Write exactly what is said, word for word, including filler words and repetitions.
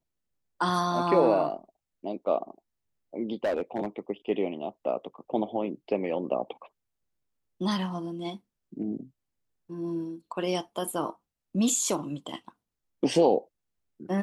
あ、今日あは、なんか、ギターでこの曲弾けるようになったとか、この本全部読んだとか。あ、なるほどね。うん。うん、これやったぞ。ミッションみたいな。そう。う